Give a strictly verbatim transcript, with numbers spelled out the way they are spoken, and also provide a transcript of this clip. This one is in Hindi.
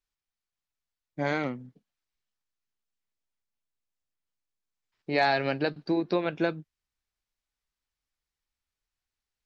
हाँ यार, मतलब तू तो मतलब